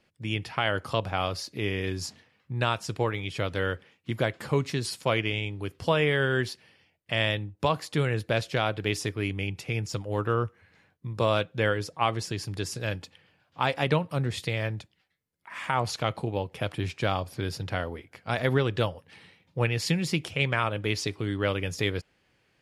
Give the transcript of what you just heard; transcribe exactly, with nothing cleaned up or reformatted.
the entire clubhouse is not supporting each other. You've got coaches fighting with players, and Buck's doing his best job to basically maintain some order, but there is obviously some dissent. I, I don't understand how Scott Coolbaugh kept his job through this entire week. I, I really don't. When as soon as he came out and basically railed against Davis,